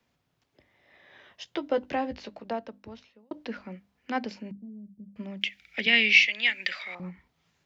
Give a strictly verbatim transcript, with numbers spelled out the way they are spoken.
Чтобы отправиться куда-то после отдыха, надо сначала отдохнуть. А я еще не отдыхала.